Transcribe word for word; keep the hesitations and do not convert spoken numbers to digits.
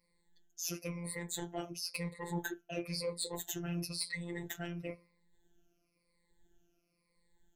Certain movements or bumps can provoke episodes of tremendous pain and cramping.